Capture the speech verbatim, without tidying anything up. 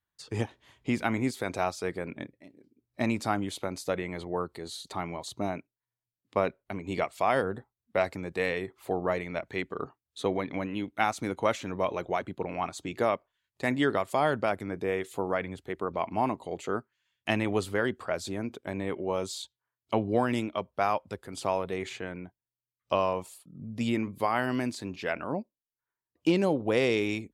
Yeah, he's. I mean, he's fantastic, and, and any time you spend studying his work is time well spent. But I mean, he got fired back in the day for writing that paper. So when when you ask me the question about like why people don't want to speak up, Tanguy got fired back in the day for writing his paper about monoculture, and it was very prescient, and it was a warning about the consolidation of the environments in general. In a way,